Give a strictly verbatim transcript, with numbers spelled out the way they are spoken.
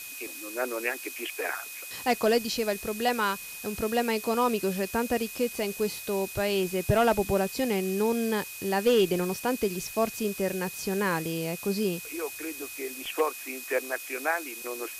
che non hanno neanche più speranza. Ecco, lei diceva il problema è un problema economico, c'è tanta ricchezza in questo paese, però la popolazione non la vede nonostante gli sforzi internazionali, è così? Io credo che gli sforzi internazionali, nonostante